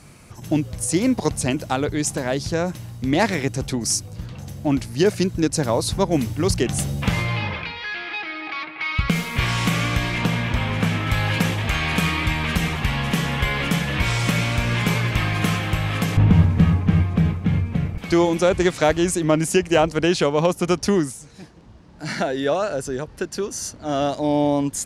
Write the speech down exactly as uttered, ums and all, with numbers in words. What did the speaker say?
Und zehn Prozent aller Österreicher mehrere Tattoos. Und wir finden jetzt heraus, warum. Los geht's! Du, unsere heutige Frage ist, ich meine, ich sehe die Antwort eh schon, aber hast du Tattoos? Ja, also ich habe Tattoos äh, und